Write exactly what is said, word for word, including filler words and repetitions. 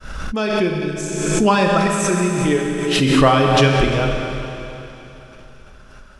My goodness, why am I sitting here? She cried, jumping up.